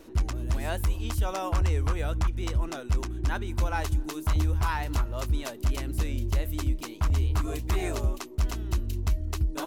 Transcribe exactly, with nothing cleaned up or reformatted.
When you see each other on a roll, keep it on the low. Now be call like you go send you hi, my love in your D M, so you Jeffy, you can eat it. You a bill.